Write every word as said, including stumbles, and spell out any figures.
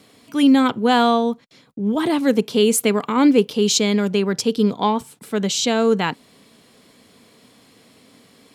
not well, whatever the case, they were on vacation or they were taking off for the show that